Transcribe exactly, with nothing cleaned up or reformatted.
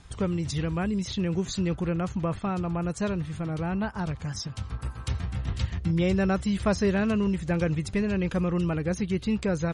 Toka amin'ny Jiramany misy ny angofo sy ny ankorana fomba afahana manatsara ny fifanarahana arak'asa. Miaina anaty fahasairana noho ny fidangan'ny vidim-piainana ny ankamaroan'ny malagasy ankehitriny ka